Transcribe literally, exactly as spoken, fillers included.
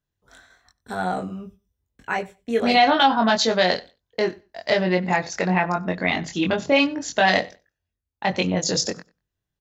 Um, I feel I mean, like I don't know how much of it, it of an impact it's going to have on the grand scheme of things, but I think it's just a